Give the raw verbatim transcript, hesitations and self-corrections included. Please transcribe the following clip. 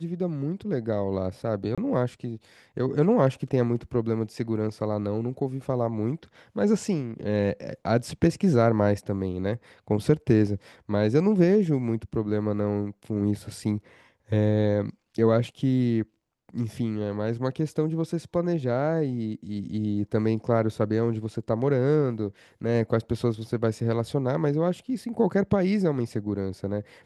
de vida muito legal lá, sabe? Eu não acho que eu, eu não acho que tenha muito problema de segurança lá, não. Nunca ouvi falar muito, mas assim, é, é, há de se pesquisar mais também, né? Com certeza. Mas eu não vejo muito problema não com isso, assim. É, eu acho que, enfim, é mais uma questão de você se planejar e, e, e também, claro, saber onde você está morando, né? Quais pessoas você vai se relacionar. Mas eu acho que isso em qualquer país é uma insegurança, né?